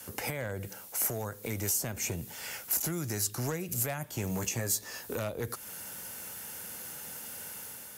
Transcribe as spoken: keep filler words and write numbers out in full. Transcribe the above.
prepared for a deception through this great vacuum which has uh,